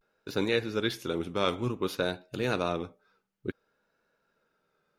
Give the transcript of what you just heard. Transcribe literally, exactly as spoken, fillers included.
See on Jeesuse ristilemise päev kurbuse ja leinapäev või